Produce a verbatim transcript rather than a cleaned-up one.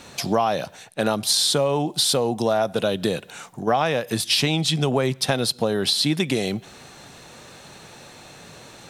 Raya, and I'm so, so glad that I did. Raya is changing the way tennis players see the game.